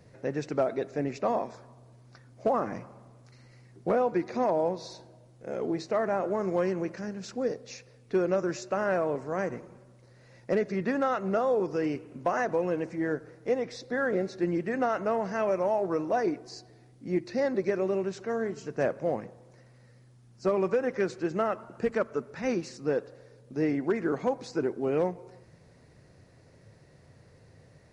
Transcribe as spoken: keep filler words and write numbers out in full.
They just about get finished off. Why? Well, because uh, we start out one way and we kind of switch to another style of writing. And if you do not know the Bible, and if you're inexperienced and you do not know how it all relates, you tend to get a little discouraged at that point. So Leviticus does not pick up the pace that the reader hopes that it will.